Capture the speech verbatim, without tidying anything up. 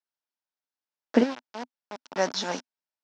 Привет, привет, Джой.